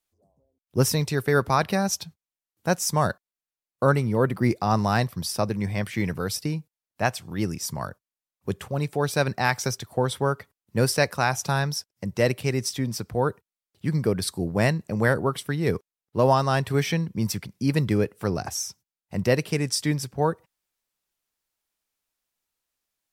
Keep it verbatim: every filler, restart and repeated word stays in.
Listening to your favorite podcast? That's smart. Earning your degree online from Southern New Hampshire University? That's really smart. With twenty-four seven access to coursework, no set class times, and dedicated student support, you can go to school when and where it works for you. Low online tuition means you can even do it for less. And dedicated student support